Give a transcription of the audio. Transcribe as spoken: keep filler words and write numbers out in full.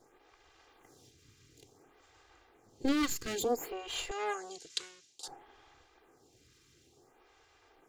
Ну, скажите еще анекдот.